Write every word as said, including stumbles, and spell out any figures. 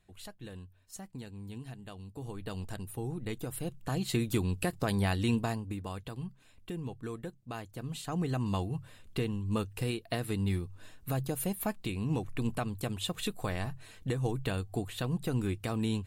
Sắc lệnh xác nhận những hành động của Hội đồng thành phố để cho phép tái sử dụng các tòa nhà liên bang bị bỏ trống trên một lô đất ba phẩy sáu mươi lăm mẫu trên McKay Avenue và cho phép phát triển một trung tâm chăm sóc sức khỏe để hỗ trợ cuộc sống cho người cao niên